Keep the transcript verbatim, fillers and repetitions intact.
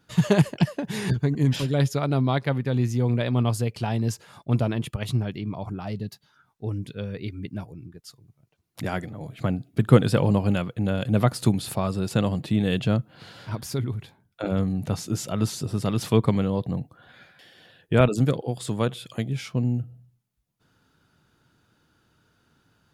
im Vergleich zu anderen Marktkapitalisierungen da immer noch sehr klein ist und dann entsprechend halt eben auch leidet und äh, eben mit nach unten gezogen wird. Ja, genau. Ich meine, Bitcoin ist ja auch noch in der, in der, in der Wachstumsphase, ist ja noch ein Teenager. Absolut. Ähm, das ist alles, das ist alles vollkommen in Ordnung. Ja, da sind wir auch soweit eigentlich schon